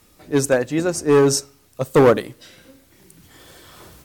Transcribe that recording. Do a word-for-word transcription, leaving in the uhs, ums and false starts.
is that Jesus is authority.